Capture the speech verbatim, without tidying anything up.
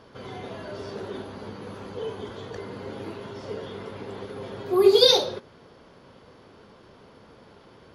പുലി.